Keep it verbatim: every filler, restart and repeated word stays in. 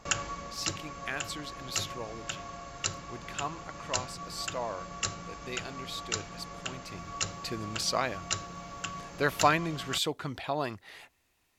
seeking answers in astrology would come across a star that they understood as pointing to the Messiah. Their findings were so compelling